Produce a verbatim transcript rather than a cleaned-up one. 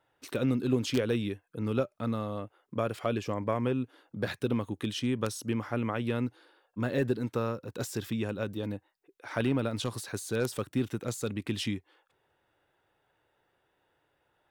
كأنه نقلن شي علي إنه لأ أنا بعرف حالي شو عم بعمل، بحترمك وكل شي، بس بمحل معين ما قادر أنت تأثر فيه هالقد. يعني حليمة لأن شخص حساس فكتير تتأثر بكل شي.